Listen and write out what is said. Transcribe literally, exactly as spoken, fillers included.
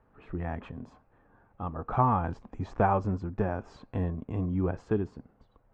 reactions um, or caused these thousands of deaths in, in U S citizens.